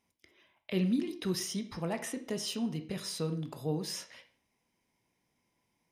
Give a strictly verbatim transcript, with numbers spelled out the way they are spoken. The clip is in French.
Elle milite aussi pour l'acceptation des personnes grosses.